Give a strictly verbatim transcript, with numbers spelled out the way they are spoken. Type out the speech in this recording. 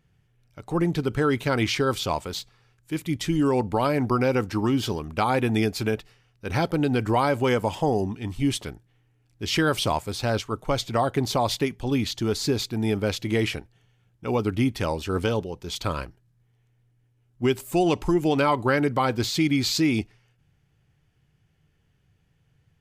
According to the Perry County Sheriff's Office, fifty-two-year-old Brian Burnett of Jerusalem died in the incident that happened in the driveway of a home in Houston. The Sheriff's Office has requested Arkansas State Police to assist in the investigation. No other details are available at this time. With full approval now granted by the C D C,